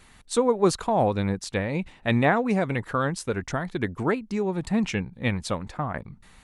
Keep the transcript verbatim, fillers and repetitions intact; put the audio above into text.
So it was called in its day, and now we have an occurrence that attracted a great deal of attention in its own time.